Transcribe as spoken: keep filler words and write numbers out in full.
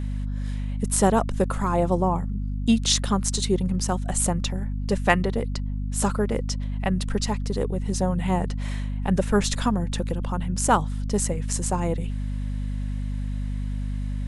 It set up the cry of alarm, each constituting himself a center, defended it, succored it, and protected it with his own head, and the first comer took it upon himself to save society.